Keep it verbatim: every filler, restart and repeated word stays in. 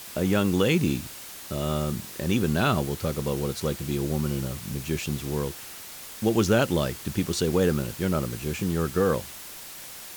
a young lady, uh, and even now we'll talk about what it's like to be a woman in a magician's world. What was that like? Did people say, wait a minute, you're not a magician, you're a girl?